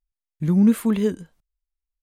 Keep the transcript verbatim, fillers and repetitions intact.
lunefuldhed,